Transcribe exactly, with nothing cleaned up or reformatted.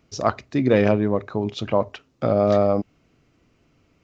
aktig grej hade ju varit coolt såklart. Uh,